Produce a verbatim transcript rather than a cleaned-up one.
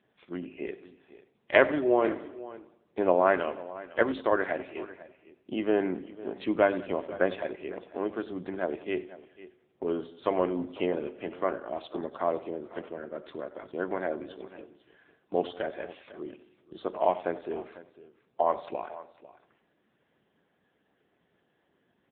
three hits. Everyone in the lineup, every starter had a hit. Even you know, two guys who came off the bench had a hit. The only person who didn't have a hit was someone who came as a pinch runner. Oscar Mercado came as a pinch runner and got two at bats. Everyone had at least one hit. Most guys had three. It's an offensive onslaught.